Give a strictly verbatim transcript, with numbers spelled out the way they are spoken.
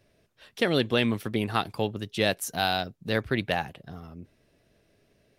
Can't really blame them for being hot and cold with the Jets. Uh, they're pretty bad. Um,